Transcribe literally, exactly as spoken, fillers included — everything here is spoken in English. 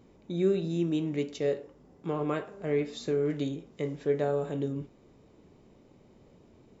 Eu Yee Ming Richard, Mohamed Ariff Suradi and Firdaus Nordin